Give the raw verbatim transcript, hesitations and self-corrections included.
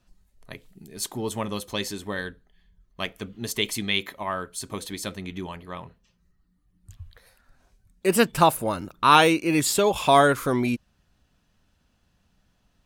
Like, school is one of those places where, like, the mistakes you make are supposed to be something you do on your own. It's a tough one. I it is so hard for me